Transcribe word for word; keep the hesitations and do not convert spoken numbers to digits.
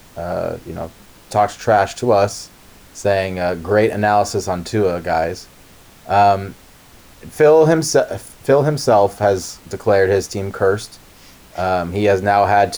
uh, you know, talks trash to us, saying uh, great analysis on Tua, guys. Um, Phil himself, Phil himself has declared his team cursed. Um, he has now had